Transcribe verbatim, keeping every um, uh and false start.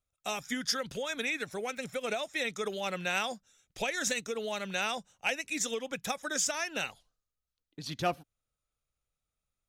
uh, future employment either. For one thing, Philadelphia ain't going to want him now. Players ain't going to want him now. I think he's a little bit tougher to sign now. Is he tough?